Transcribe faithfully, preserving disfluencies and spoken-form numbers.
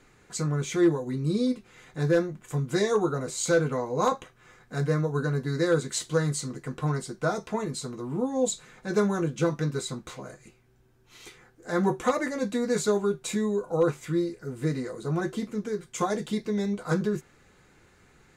So I'm going to show you what we need, and then from there we're going to set it all up, and then what we're going to do there is explain some of the components at that point and some of the rules, and then we're going to jump into some play. And we're probably going to do this over two or three videos. I'm going to keep them to, try to keep them in under